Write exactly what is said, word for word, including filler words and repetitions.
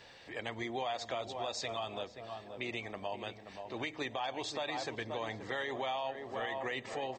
And we will ask God's blessing on the meeting in a moment. The weekly Bible studies have been going very well, very grateful